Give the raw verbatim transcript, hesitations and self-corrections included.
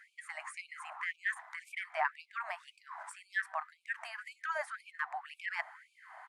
las elecciones internas del Frente Amplio por México, sin más por compartir dentro de su agenda pública.